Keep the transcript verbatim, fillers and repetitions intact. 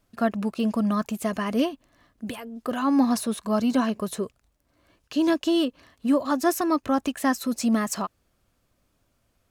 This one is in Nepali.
टिकट बुकिङको नतिजाबारे व्यग्र महसुस गरिरहेको छु किनकि यो अझसम्म प्रतीक्षा सूचीमा छ।